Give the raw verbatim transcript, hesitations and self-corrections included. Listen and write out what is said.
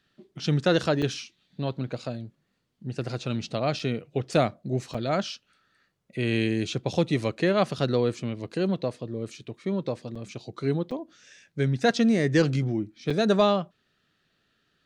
שמצד אחד יש תנועת מלקחיים, מצד אחד של המשטרה, שרוצה גוף חלש, שפחות יבקר, אף אחד לא אוהב שמבקרים אותו, אף אחד לא אוהב שתוקפים אותו, אף אחד לא אוהב שחוקרים אותו, ומצד שני היעדר גיבוי, שזה הדבר